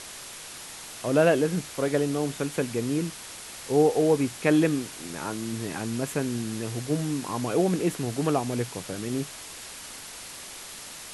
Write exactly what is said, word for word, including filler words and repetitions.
او لا لا، لازم تتفرج عليه، ان هو مسلسل جميل. هو هو بيتكلم عن عن مثلا هجوم عم... هو من اسمه هجوم العمالقة، فاهماني؟